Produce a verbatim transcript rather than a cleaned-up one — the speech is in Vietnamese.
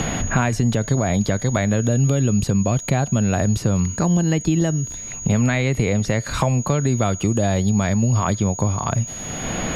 Hi, xin chào các bạn, chào các bạn đã đến với Lùm Xùm Podcast. Mình là em Xùm. Còn mình là chị Lùm. Ngày hôm nay thì em sẽ không có đi vào chủ đề, nhưng mà em muốn hỏi chị một câu hỏi.